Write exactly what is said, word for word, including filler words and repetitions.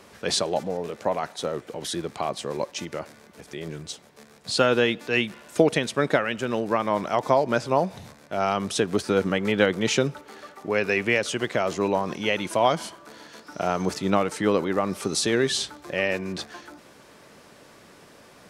they sell a lot more of the product, so obviously the parts are a lot cheaper if the engines. So the, the four ten sprint car engine will run on alcohol, methanol, um, said with the magneto ignition, where the V eight supercars rule on E eighty-five um, with the United fuel that we run for the series. And